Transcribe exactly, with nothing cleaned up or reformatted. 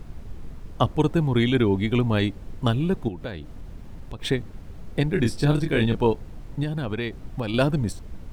അപ്പുറത്തെ മുറിയിലെ രോഗികളുമായി നല്ല കൂട്ടായി, പക്ഷേ എന്റെ ഡിസ്ചാർജ് കഴിഞ്ഞപ്പോ ഞാൻ അവരെ വല്ലാതെ മിസ്